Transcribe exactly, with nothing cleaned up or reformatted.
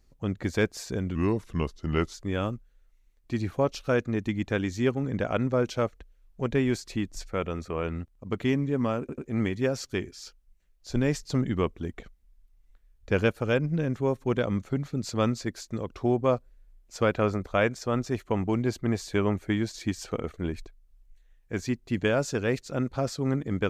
und Gesetzentwürfen aus den letzten Jahren, die die fortschreitende Digitalisierung in der Anwaltschaft und der Justiz fördern sollen. Aber gehen wir mal in medias res. Zunächst zum Überblick. Der Referentenentwurf wurde am fünfundzwanzigsten Oktober zweitausenddreiundzwanzig vom Bundesministerium für Justiz veröffentlicht. Er sieht diverse Rechtsanpassungen im Bereich